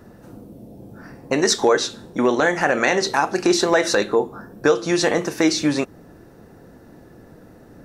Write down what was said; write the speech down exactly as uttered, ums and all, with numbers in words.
In this course, you will learn how to manage application lifecycle, build user interface using